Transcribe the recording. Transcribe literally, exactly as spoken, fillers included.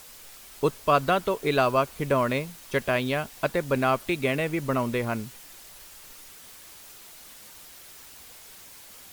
ਉਤਪਾਦਾਂ ਤੋਂ ਇਲਾਵਾ ਖਿਡੌਣੇ, ਚਟਾਈਆਂ ਅਤੇ ਬਨਾਵਟੀ ਗਹਿਣੇ ਵੀ ਬਣਾਉਂਦੇ ਹਨ।